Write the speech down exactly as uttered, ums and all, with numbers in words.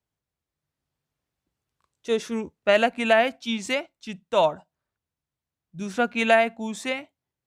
चलो शुरू, पहला किला है ची से चित्तौड़, दूसरा किला है कू से